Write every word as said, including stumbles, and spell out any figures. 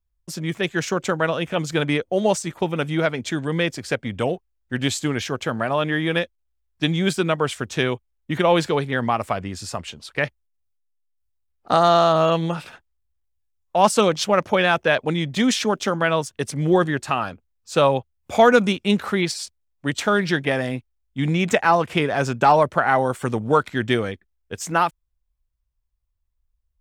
and you think your short-term rental income is going to be almost the equivalent of you having two roommates, except you don't, you're just doing a short-term rental on your unit, then use the numbers for two. You can always go in here and modify these assumptions, okay? Um, also, I just want to point out that when you do short-term rentals, it's more of your time. So part of the increased returns you're getting, you need to allocate as a dollar per hour for the work you're doing. It's not